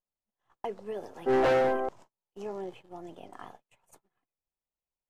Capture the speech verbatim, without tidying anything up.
I really like you. You're one of the people on the game that I like trust.